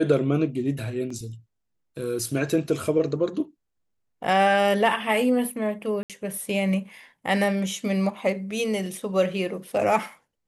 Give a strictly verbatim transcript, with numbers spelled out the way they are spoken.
سبايدر مان الجديد هينزل. آه، سمعت انت الخبر ده برضو؟ آه لا، حقيقي ما سمعتوش، بس يعني انا مش من محبين السوبر هيرو بصراحة.